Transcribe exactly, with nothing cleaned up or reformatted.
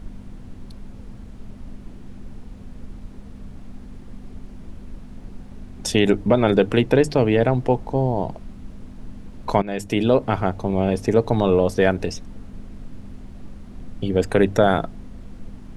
Sí, el- bueno, el de Play tres todavía era un poco con estilo, ajá, como estilo como los de antes. Y ves que ahorita